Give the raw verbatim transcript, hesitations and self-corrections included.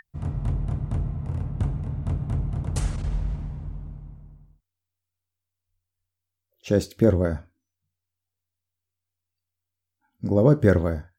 Часть первая. Глава первая.